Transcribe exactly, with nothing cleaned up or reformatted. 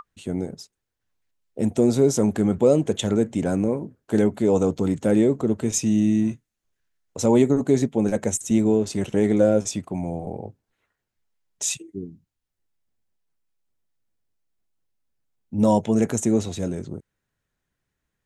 religiones. Entonces, aunque me puedan tachar de tirano, creo que, o de autoritario, creo que sí, o sea, güey, yo creo que sí pondría castigos y reglas y como, sí, no, pondría castigos sociales, güey.